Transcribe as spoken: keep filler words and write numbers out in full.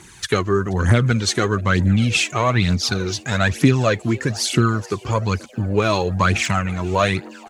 discovered or have been discovered by niche audiences, and I feel like we could serve the public well by shining a light